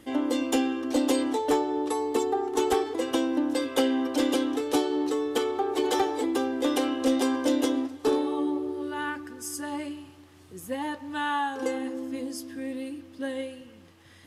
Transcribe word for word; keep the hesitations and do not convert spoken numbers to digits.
That my life is pretty plain.